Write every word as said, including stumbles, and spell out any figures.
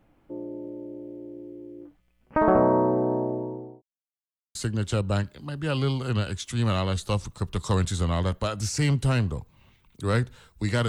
Signature Bank, it might be a little you know, extreme and all that stuff for cryptocurrencies and all that, but at the same time though, right, we got to